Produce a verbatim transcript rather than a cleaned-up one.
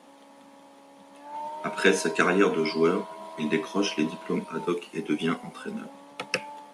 Après sa carrière de joueur, il décroche les diplômes Haddock et devient entraîneur.